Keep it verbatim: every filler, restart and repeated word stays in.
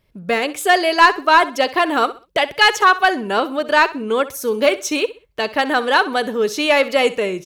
बैंकसँ लेलाक बाद जखन हम टटका छापल नव मुद्राक नोट सुँघैत छी तखन हमरा मदहोशी आबि जाइत अछि।